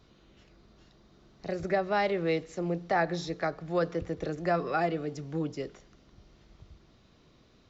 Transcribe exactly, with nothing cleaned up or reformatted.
разговаривается мы так же как вот этот разговаривать будет